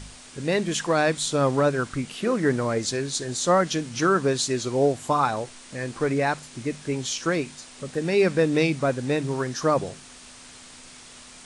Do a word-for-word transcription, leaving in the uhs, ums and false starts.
The men describe some rather peculiar noises, and Sergeant Jervis is an old file and pretty apt to get things straight, but they may have been made by the men who were in trouble.